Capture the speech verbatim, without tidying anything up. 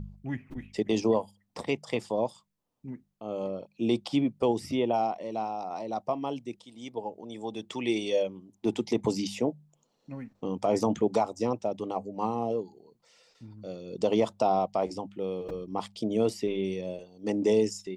Oui, oui. C'est des joueurs très, très forts. Oui. Euh, l'équipe aussi, elle a, elle a, elle a pas mal d'équilibre au niveau de, tous les, euh, de toutes les positions. Oui. Euh, par exemple, au gardien, tu as Donnarumma. Mm-hmm. Euh, derrière, tu as par exemple Marquinhos et euh, Mendes et,